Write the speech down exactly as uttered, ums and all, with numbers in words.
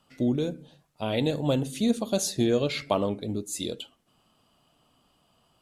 Spule eine um ein Vielfaches höhere Spannung induziert.